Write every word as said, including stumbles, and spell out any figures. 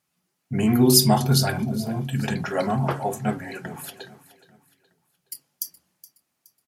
Mingus machte seine U-Boot über den Drummer auf offener Bühne Luft.